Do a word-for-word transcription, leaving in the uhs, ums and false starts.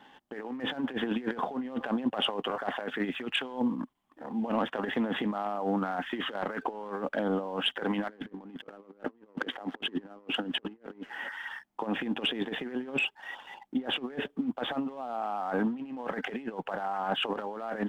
pero un mes antes, el diez de junio, también pasó otro caza F dieciocho, bueno, estableciendo encima una cifra récord en los terminales de monitorado de ruido que están posicionados en el Chorierri con ciento seis decibelios y a su vez pasando al mínimo requerido para sobrevolar el